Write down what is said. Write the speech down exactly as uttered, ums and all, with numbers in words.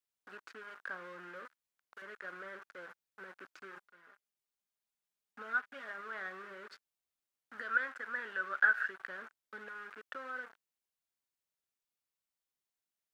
gitiyo kaolo kwere gamente ma gitiyo kare. Mga piara ng'we ang'ech, gamente ma ilogo Afrika onong' gitoro